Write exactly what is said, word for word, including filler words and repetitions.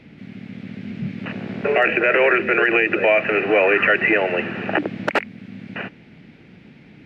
All right, so that order's been relayed to Boston as well, H R T only.